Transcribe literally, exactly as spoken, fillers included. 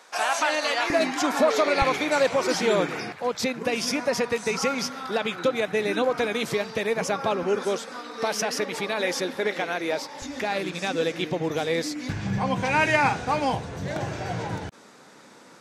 Se le mira, enchufó sobre la bocina de posesión. ochenta y siete a setenta y seis la victoria de Lenovo Tenerife ante Hereda San Pablo Burgos. Pasa a semifinales el C B Canarias. Cae eliminado el equipo burgalés. ¡Vamos Canarias! ¡Vamos!